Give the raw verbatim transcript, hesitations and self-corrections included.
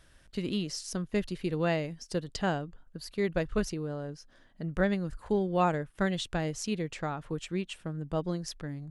To the east, some fifty feet away, stood a tub, obscured by pussy willows, and brimming with cool water furnished by a cedar trough which reached from the bubbling spring.